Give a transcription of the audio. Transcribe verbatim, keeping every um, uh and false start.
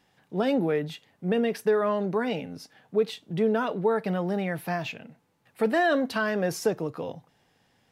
Language mimics their own brains, which do not work in a linear fashion. For them, time is cyclical.